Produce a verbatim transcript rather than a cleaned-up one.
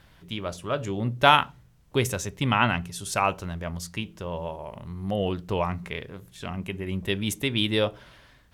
Sulla giunta questa settimana anche su Salto ne abbiamo scritto molto, anche ci sono anche delle interviste video.